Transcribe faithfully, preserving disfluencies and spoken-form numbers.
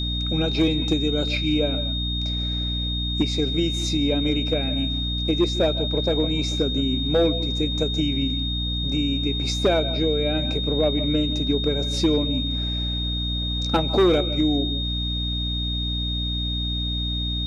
un agente della C I A, i servizi americani, ed è stato protagonista di molti tentativi di depistaggio e anche probabilmente di operazioni ancora più